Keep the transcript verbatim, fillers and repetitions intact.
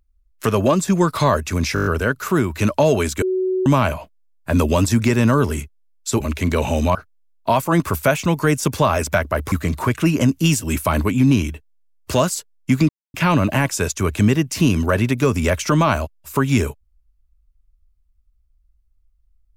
For the ones who work hard to ensure their crew can always go the mile, and the ones who get in early so one can go home, are offering professional-grade supplies backed by you can quickly and easily find what you need. Plus, you can count on access to a committed team ready to go the extra mile for you.